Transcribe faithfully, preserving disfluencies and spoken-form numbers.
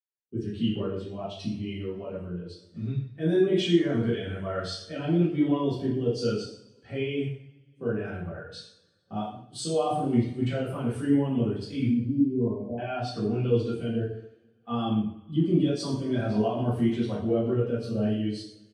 with your keyboard as you watch T V or whatever it is. Mm-hmm. And then make sure you have a good antivirus. And I'm going to be one of those people that says, pay for an antivirus. Uh, so often we, we try to find a free one, whether it's A D B or Avast or Windows Defender. Um, you can get something that has a lot more features like WebRoot, that's what I use.